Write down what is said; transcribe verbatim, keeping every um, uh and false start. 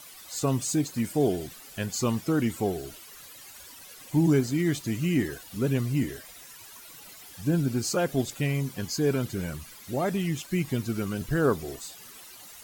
some sixty-fold, and some thirty-fold. Who has ears to hear, let him hear. Then the disciples came and said unto him, Why do you speak unto them in parables?